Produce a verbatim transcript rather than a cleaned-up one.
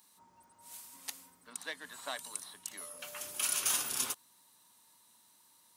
The Zeger disciple is secure.